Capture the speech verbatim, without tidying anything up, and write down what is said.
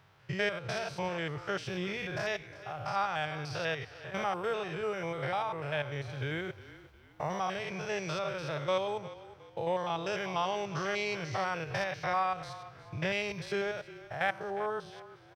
You have a testimony of a Christian, you need to take time and say, am I really doing what God would have me to do? Or am I making things up as I go? Or am I living my own dream and trying to attach God's name to it afterwards?